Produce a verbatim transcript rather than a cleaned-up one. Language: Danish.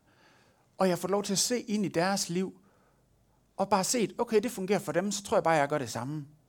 og jeg får lov til at se ind i deres liv, og bare set, okay, det fungerer for dem, så tror jeg bare, jeg gør det samme.